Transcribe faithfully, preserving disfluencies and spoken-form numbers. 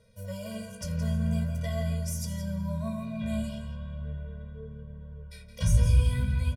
Faith to believe that you still want me. They say I need